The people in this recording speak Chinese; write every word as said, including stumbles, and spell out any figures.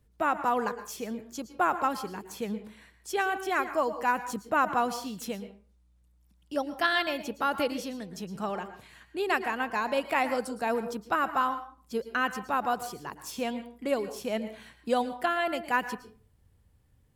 百包六千，一百包是六千，正正购加一百包四千。用假呢，一包替你省两千块啦。你若干那甲买钙好猪钙粉一百包，一啊一百包是六千六千，用假呢加一。